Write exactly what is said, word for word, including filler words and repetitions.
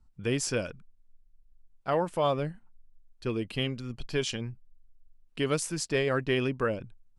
They said, Our Father, till they came to the petition, Give us this day our daily bread.